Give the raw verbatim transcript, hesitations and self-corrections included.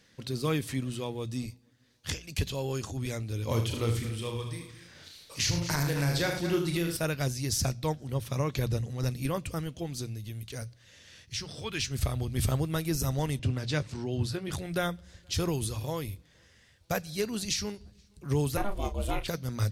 مرتضی فیروزآبادی خیلی کتابای خوبی هم داره. آیت الله فیروزآبادی ایشون اهل نجف بود و دیگه سر قضیه صدام اونا فرار کردن اومدن ایران، تو همین قم زندگی میکرد. ایشون خودش میفهمود میفهمود من یه زمانی تو نجف روزه میخوندم، چه روزه هایی. بعد یه روز ایشون روزه رو واگذار کرد به